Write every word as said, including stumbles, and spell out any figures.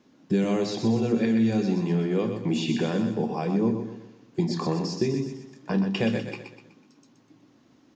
There are smaller areas in New York, Michigan, Ohio, Wisconsin, and Quebec.